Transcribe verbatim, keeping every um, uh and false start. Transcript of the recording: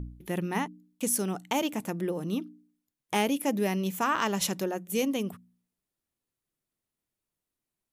per me, che sono Erika Tabloni. Erika due anni fa ha lasciato l'azienda in cui